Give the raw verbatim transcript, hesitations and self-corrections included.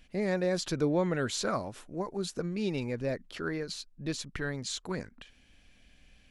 And as to the woman herself, what was the meaning of that curious disappearing squint?